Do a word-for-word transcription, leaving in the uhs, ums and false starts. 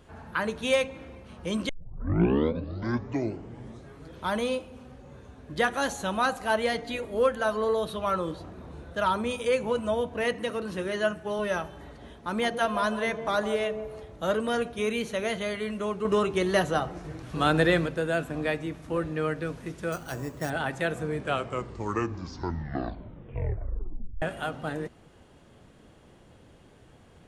आणखी एक आणि ज्याका समाज कार्याची ओढ लागलेलो असो माणूस तर आम्ही एक हो नवो प्रयत्न करून सगळेजण पळोवया. आम्ही आता मांद्रे, पालये, हरमल, केरी सगळ्या सायडीन डोर टू डोर केल्ले आसा. मांद्रे मतदारसंघाची पोटनिवडणुकीचो आचारसंहिता आता थोड्या दिवसांनी